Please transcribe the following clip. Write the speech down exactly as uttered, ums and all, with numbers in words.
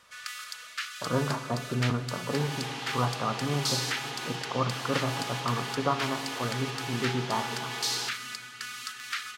Rõngas käsku meenutab reisi tuletavad meelde, et kord kõrvetada saanud südamele pole lihtne ligi pääseda.